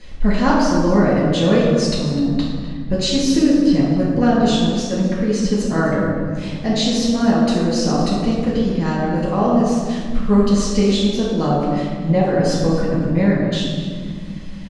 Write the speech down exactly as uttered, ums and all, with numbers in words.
Perhaps Laura enjoyed this torment, but she soothed him with blandishments that increased his ardor, and she smiled to herself to think that he had, with all his protestations of love, never spoken of marriage.